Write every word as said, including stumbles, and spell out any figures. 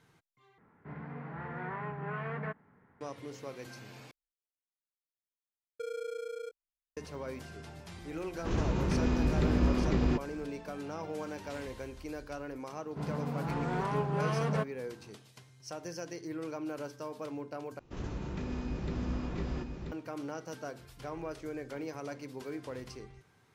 આપનું સ્વાગત છે। છવાયું છે ઇલોલ ગામમાં વરસાદના કારણે વરસાદનું પાણીનો નિકાલ ના હોવાના કારણે ગંદકીના કારણે મહારોગચાળો ફાટી નીકળતો ભય સતાવી રહ્યો છે। સાથે સાથે ઇલોલ ગામના રસ્તાઓ પર મોટા મોટા કામ ના થતા ગામવાસીઓને ઘણી હાલાકી ભોગવવી પડે છે।